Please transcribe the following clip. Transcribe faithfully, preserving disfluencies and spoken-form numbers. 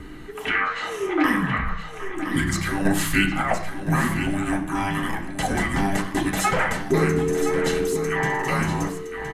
Niggas counterfeit. We're feeling your girl and I'm pulling out clips.